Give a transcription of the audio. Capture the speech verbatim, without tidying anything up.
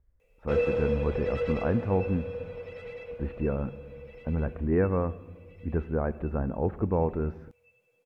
Das heißt, wir werden heute erstmal eintauchen, dass ich dir einmal erkläre, wie das Vibe Design aufgebaut ist,